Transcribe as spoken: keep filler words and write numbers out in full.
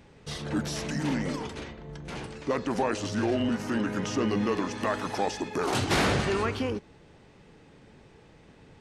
It's stealing. That device is the only thing that can send the Nethers back across the barrier. Then why can't